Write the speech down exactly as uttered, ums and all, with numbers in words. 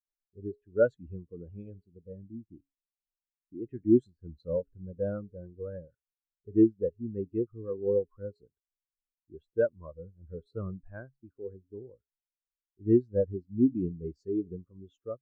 It is to rescue him from the hands of the banditti. He introduces himself to Madame Danglars. It is that he may give her a royal present. Your stepmother and her son pass before his door. It is that his Nubian may save them from destruction.